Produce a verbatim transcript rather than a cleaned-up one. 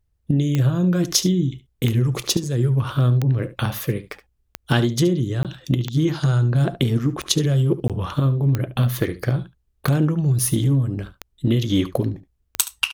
N'eihanga ki eririkukizayo obuhanga omuri Africa? Algeria niryo ihanga eririkukirayo obuhanga omuri Africa kandi omu nsi yoona n'ery'ikumi.